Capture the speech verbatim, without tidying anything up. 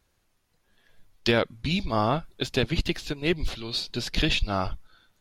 Der Bhima ist der wichtigste Nebenfluss des Krishna.